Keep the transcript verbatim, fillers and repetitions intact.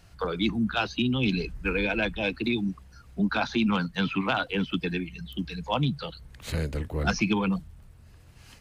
prohibís un casino y le, le regala a cada crío un, un casino en, en su en su tele, en su telefonito. Sí, tal cual. Así que bueno,